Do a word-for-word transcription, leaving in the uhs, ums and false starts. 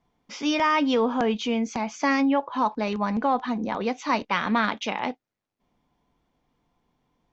師奶要去鑽石山沃鶴里搵個朋友一齊打麻雀